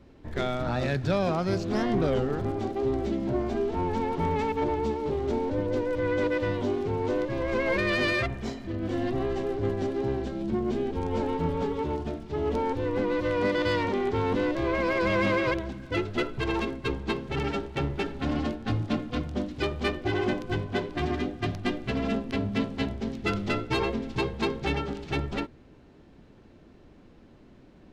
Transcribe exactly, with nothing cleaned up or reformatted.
I adore this number.